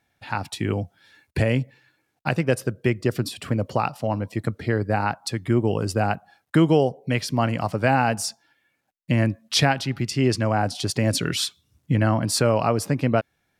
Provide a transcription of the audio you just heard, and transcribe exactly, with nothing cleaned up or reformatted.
have to pay. I think that's the big difference between the platform. If you compare that to Google, is that Google makes money off of ads and ChatGPT is no ads, just answers, you know? And so I was thinking about